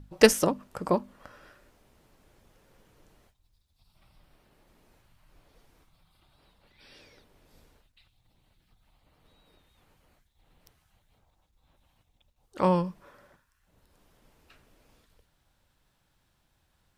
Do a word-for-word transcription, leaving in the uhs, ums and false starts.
어땠어? 그거? 어,